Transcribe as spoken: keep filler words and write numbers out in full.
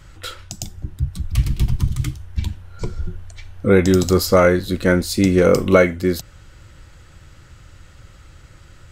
reduce the size. You can see here like this.